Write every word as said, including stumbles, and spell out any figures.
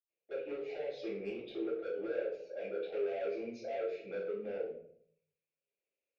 but you're forcing me to look at wealth and at horizons I've never known.